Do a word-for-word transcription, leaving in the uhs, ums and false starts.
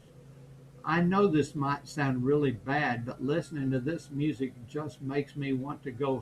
I know this might sound really bad, but listening to this music just makes me want to go